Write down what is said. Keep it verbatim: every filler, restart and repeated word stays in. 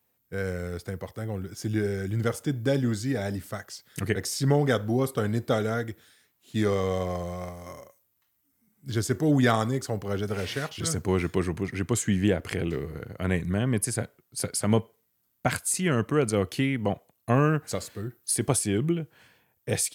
Euh, c'est important. Qu'on le... C'est le... l'université de Dalhousie à Halifax. Okay. Fait que Simon Gadebois, c'est un éthologue qui a... Je sais pas où il en est avec son projet de recherche. Je là. sais pas, j'ai pas, j'ai pas, j'ai pas suivi après, là, honnêtement. Mais tu sais, ça, ça, ça m'a parti un peu à dire, OK, bon, un... Ça se peut. C'est possible. Est-ce